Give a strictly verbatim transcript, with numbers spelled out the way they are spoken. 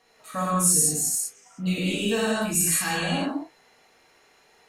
Promises. Nu Eva Vizcaya,